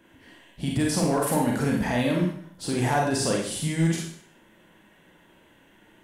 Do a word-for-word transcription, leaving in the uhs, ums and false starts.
he did some work for him and couldn't pay him, so he had this like huge